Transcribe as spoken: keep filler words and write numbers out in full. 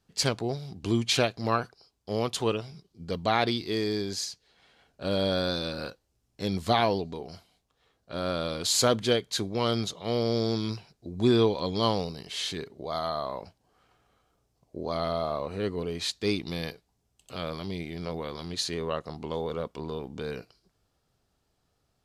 Temple, blue check mark on Twitter. The body is uh, inviolable, uh, subject to one's own will alone and shit. Wow. Wow. Here go their statement. Uh, let me, you know what? Let me see if I can blow it up a little bit.